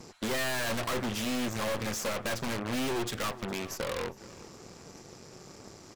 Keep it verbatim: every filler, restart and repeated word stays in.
Yeah, and the R P Gs and all that kind of stuff. That's when it really took off for me. So